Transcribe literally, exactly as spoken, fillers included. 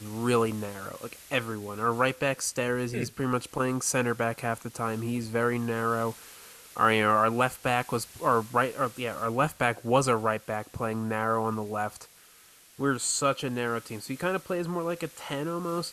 really narrow. Like, everyone. Our right back, Steres, he's pretty much playing center back half the time. He's very narrow. Our, you know, our left back was, our right, or, yeah, our left back was a right back playing narrow on the left. We're such a narrow team. So he kind of plays more like a ten almost.